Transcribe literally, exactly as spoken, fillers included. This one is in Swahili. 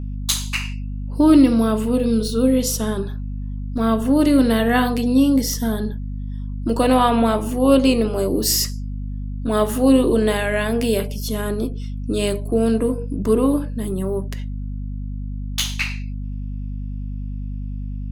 Huu ni mwavuli mzuri sana. Mwavuli una rangi nyingi sana. Mkono wa mwavuli ni mweusi. Mwavuli una rangi ya kijani, nyekundu, bluu na nyeupe.